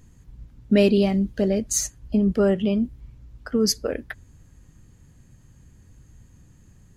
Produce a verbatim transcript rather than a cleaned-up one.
Mariannenplatz in Berlin-Kreuzberg.